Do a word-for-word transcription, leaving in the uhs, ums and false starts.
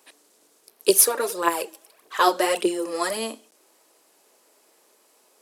It's sort of like, how bad do you want it?